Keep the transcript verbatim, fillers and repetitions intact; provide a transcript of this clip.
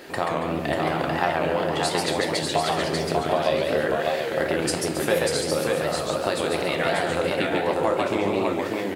come and, and, and have one just experience just play or, or getting something fixed, but a place where they can interact with other people or part of the community.